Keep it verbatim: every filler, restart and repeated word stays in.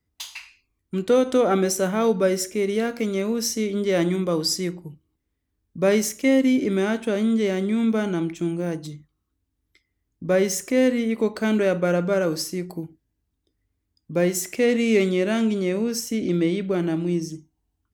Mtoto amesahau baiskeli yake nyeusi nje ya nyumba usiku. Baiskeli imeachwa nje ya nyumba na mchungaji. Baiskeli iko kando ya barabara usiku. Baiskeli yenye rangi nyeusi imeibwa na mwizi.